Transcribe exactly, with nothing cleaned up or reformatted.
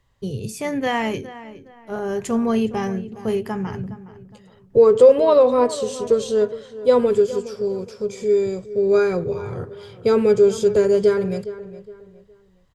你现在呃周末一般会干嘛呢？我周末的话，其实就是要么就是出出去户外玩儿，要么就是待在家里面。